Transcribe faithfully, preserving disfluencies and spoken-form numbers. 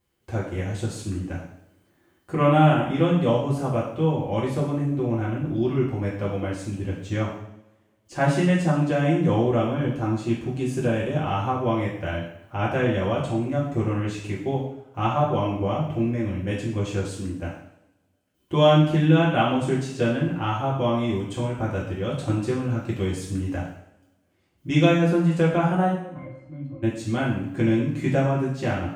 못하게 하셨습니다. 그러나 이런 여호사밧도 어리석은 행동을 하는 우를 범했다고 말씀드렸지요. 자신의 장자인 여호람을 당시 북이스라엘의 아합 왕의 딸 아달랴와 정략 결혼을 시키고 아합 왕과 동맹을 맺은 것이었습니다. 또한 길르앗 라못을 치자는 아합 왕의 요청을 받아들여 전쟁을 하기도 했습니다. 미가야 선지자가 하나님의 말씀을 전했지만 그는 귀담아 듣지 않았고